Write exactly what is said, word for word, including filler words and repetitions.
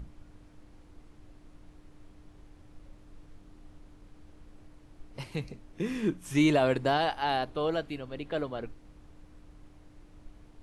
Sí, la verdad, a todo Latinoamérica lo marcó.